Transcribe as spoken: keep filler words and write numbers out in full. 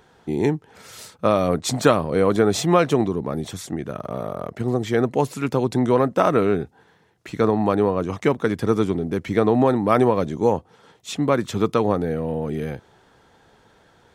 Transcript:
아, 진짜 어제는 심할 정도로 많이 쳤습니다. 아, 평상시에는 버스를 타고 등교하는 딸을 비가 너무 많이 와가지고 학교 앞까지 데려다 줬는데 비가 너무 많이, 많이 와가지고 신발이 젖었다고 하네요. 예.